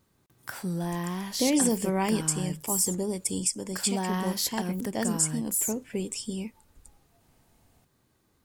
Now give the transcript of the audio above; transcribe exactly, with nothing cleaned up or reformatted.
Clash There is a variety of possibilities, but the checkerboard pattern doesn't seem appropriate here.